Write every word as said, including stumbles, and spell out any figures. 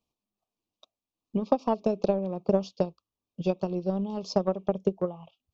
No fa falta treure la crosta, ja que li dóna el sabor particular.